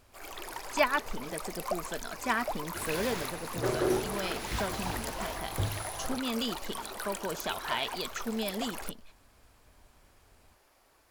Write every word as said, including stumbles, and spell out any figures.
家庭的这个部分哦，家庭责任的这个部分，因为赵天麟的太太出面力挺，包括小孩也出面力挺。